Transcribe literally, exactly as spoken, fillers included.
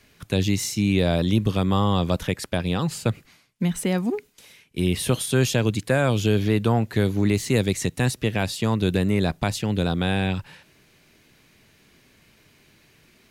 partager si euh, librement votre expérience. Merci à vous. Et sur ce, chers auditeurs, je vais donc vous laisser avec cette inspiration de donner la passion de la mer.